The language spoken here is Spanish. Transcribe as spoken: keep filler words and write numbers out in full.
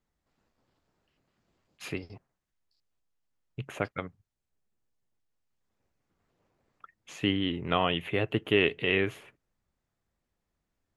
Sí, exactamente. Sí, no, y fíjate que es